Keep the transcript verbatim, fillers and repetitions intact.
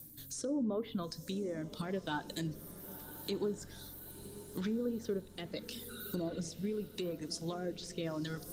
so emotional to be there and part of that. And it was really sort of epic. You know, it was really big. It was large scale, and there were